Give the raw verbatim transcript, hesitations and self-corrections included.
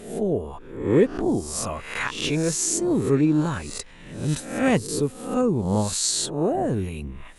Four ripples are catching a silvery light, and threads of foam are swirling.